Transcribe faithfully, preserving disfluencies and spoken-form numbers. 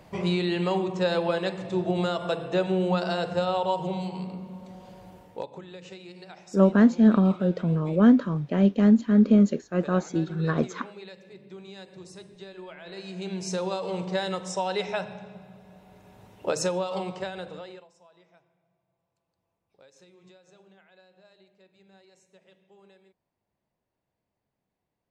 نحيي الموتى ونكتب ما قدموا وآثارهم وكل شيء أحسن。老闆請我去銅鑼灣唐街間餐廳食西多士飲奶茶。